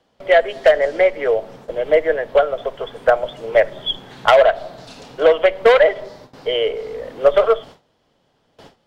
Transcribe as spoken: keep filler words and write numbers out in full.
Que habita en el medio, en el medio en el cual nosotros estamos inmersos. Ahora, los vectores, eh, nosotros